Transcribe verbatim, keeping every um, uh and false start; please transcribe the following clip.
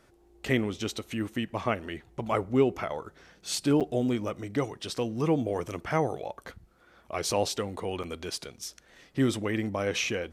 Kane was just a few feet behind me, but my willpower still only let me go at just a little more than a power walk. I saw Stone Cold in the distance. He was waiting by a shed,